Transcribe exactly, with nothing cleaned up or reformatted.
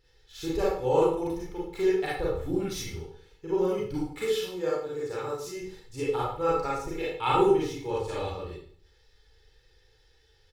সেটা কর কর্তৃপক্ষের একটা ভুল ছিল এবং আমি দুঃখের সঙ্গে আপনাকে জানাচ্ছি যে আপনার কাছ থেকে আরও বেশি কর চাওয়া হবে।